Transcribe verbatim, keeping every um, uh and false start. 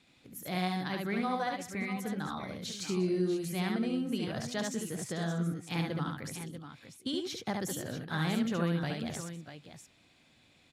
And I bring all that experience and knowledge to examining the U S justice system and democracy. Each episode, I am joined by guests